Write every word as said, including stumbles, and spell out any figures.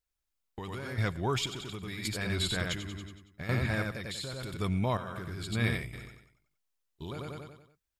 For they have worshipped the beast and his statue, and have accepted the mark of his name. Let